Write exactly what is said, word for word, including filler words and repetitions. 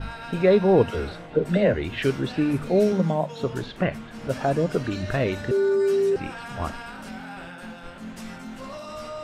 He gave orders that Mary should receive all the marks of respect that had ever been paid to his wife.